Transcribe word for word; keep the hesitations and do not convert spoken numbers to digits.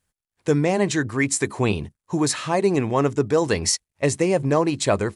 The manager greets the queen, who was hiding in one of the buildings, as they have known each other